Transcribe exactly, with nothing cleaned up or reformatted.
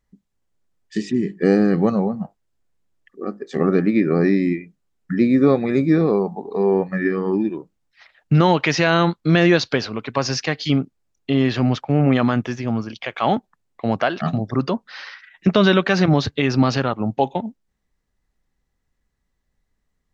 Sí, sí, eh, bueno, bueno. Chocolate, chocolate líquido ahí. ¿Líquido, muy líquido o, po- o medio duro? No, que sea medio espeso. Lo que pasa es que aquí eh, somos como muy amantes, digamos, del cacao como tal, Ah, como fruto. Entonces lo que hacemos es macerarlo un poco